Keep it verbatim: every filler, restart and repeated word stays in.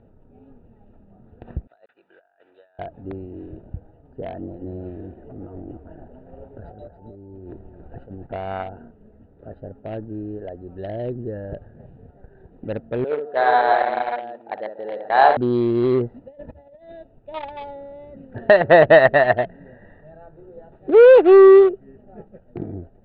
Pagi belanja di Ciani nih, emang pas di S M K pasar pagi lagi belanja, berpelukan, ada Teletubbies. Hehehe.